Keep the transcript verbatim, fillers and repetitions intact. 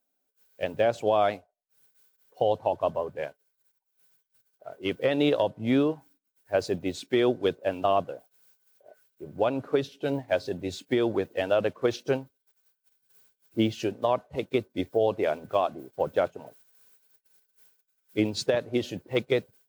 And that's why Paul talked about that. Uh, if any of you has a dispute with another, if one Christian has a dispute with another Christian, he should not take it before the ungodly for judgment. Instead, he should take it